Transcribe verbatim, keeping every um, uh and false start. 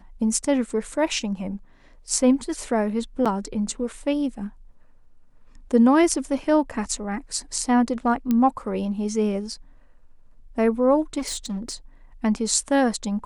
instead of refreshing him, seemed to throw his blood into a fever. The noise of the hill cataracts sounded like mockery in his ears. They were all distant, and his thirst increased.